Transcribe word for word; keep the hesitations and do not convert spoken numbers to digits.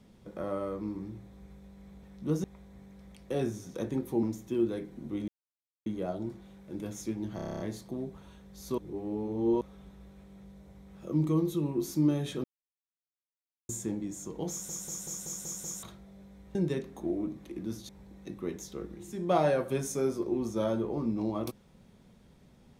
Um, it wasn't as I think from still like really young and they're still in high school. So I'm going to smash on Simbi. So also isn't that good? It was just a great story. Sibaya versus Uzalo. Oh no, I don't